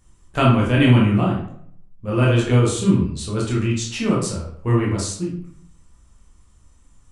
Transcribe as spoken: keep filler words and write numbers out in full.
Come with anyone you like, but let us go soon so as to reach Chiyoza, where we must sleep.